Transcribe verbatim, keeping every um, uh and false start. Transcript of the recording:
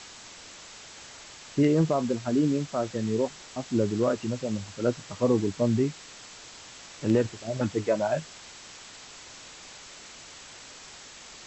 في ينفع عبد الحليم ينفع كان يروح حفلة دلوقتي مثلا من حفلات التخرج والفان دي اللي هي بتتعمل في الجامعات؟